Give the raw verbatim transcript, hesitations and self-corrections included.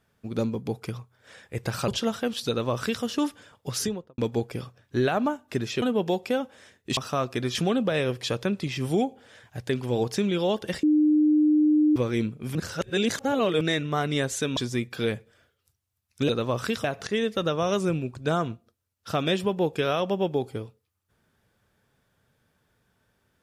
מוקדם בבוקר. את החלומות שלכם, שזה הדבר הכי חשוב, עושים אותם בבוקר. למה? כדי שמונה בבוקר, מחר, כדי שמונה בערב, כשאתם תשבו, אתם כבר רוצים לראות איך דברים. ולכנע לו לנהן מה אני אעשה מה שזה יקרה. זה הדבר הכי חשוב. להתחיל את הדבר הזה מוקדם. חמש בבוקר, ארבע בבוקר.